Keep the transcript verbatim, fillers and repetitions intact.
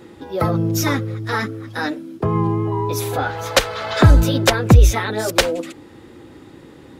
Your time is fucked. Humpty Dumpty's on a roll.